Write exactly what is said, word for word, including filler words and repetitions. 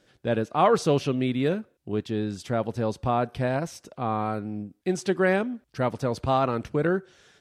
That is our social media, which is Travel Tales Podcast on Instagram, Travel Tales Pod on Twitter,